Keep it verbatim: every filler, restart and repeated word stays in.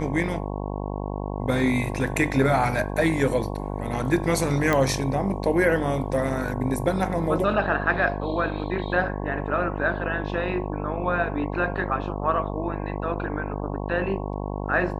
وبينه بيتلكك لي بقى على اي غلطه. انا عديت مثلا ال مية وعشرين، ده عم الطبيعي، ما انت بالنسبه لنا احنا بص الموضوع. اقول لك على حاجه، هو المدير ده يعني في الاول وفي الاخر انا شايف ان هو بيتلكك عشان حوار اخوه ان انت واكل منه، فبالتالي عايز